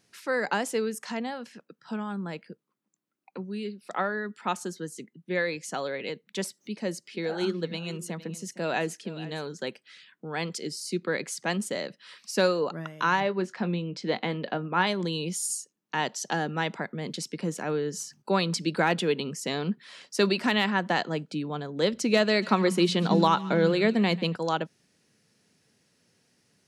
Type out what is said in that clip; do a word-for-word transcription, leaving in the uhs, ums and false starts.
for us, it was kind of put on like we our process was very accelerated just because purely yeah, living in San Francisco, in San Francisco as Kimmy as knows, like rent is super expensive. So right. I was coming to the end of my lease at uh, my apartment just because I was going to be graduating soon. So we kind of had that like, do you want to live together conversation a lot earlier than I think a lot of